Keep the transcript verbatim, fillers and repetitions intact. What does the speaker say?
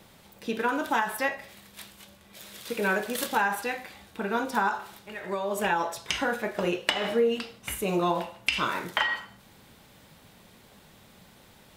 Keep it on the plastic. Take another piece of plastic, put it on top, and it rolls out perfectly every single time.